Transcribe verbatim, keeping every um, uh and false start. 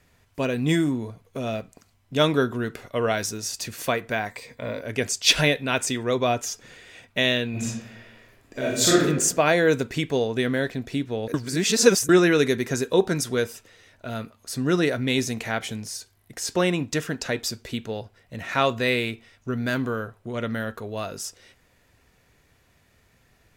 But a new, uh, younger group arises to fight back uh, against giant Nazi robots and uh, sort of inspire the people, the American people. It's really, really good because it opens with um, some really amazing captions explaining different types of people and how they remember what America was.